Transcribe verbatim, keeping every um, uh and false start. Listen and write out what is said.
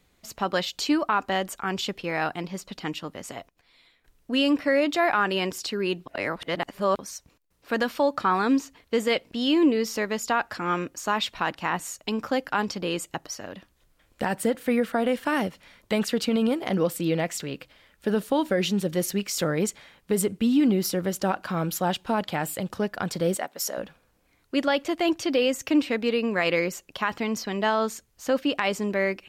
published two op-eds on Shapiro and his potential visit. We encourage our audience to read those. For the full columns, visit bunewsservice.com slash podcasts and click on today's episode. That's it for your Friday Five. Thanks for tuning in, and we'll see you next week. For the full versions of this week's stories, visit bunewsservice.com slash podcasts and click on today's episode. We'd like to thank today's contributing writers, Catherine Swindells, Sophie Eisenberg,